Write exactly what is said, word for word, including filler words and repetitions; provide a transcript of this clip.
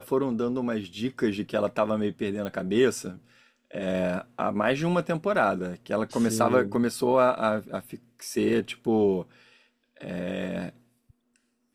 foram dando umas dicas de que ela tava meio perdendo a cabeça é, há mais de uma temporada. Que ela começava, Sim. começou a, a, a ser, tipo... É,